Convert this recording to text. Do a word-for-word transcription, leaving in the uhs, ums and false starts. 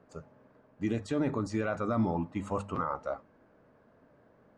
direzione considerata da molti fortunata.